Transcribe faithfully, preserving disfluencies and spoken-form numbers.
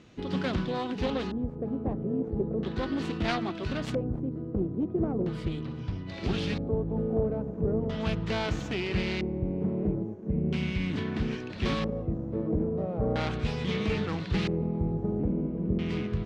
do cantor, violonista, guitarrista e produtor musical mato-grossense Henrique Maluf. Hoje todo coração é cacerense, quero te levar e não pense